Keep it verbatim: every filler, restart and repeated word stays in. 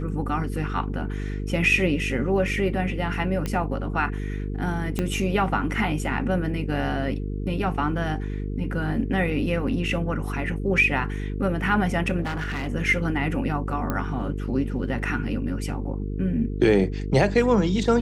舒肤膏是最好的，先试一试。如果试一段时间还没有效果的话，呃，就去药房看一下，问问那个那药房的那个那儿也有医生或者还是护士啊，问问他们像这么大的孩子适合哪种药膏，然后涂一涂再看看有没有效果。嗯，对，你还可以问问医生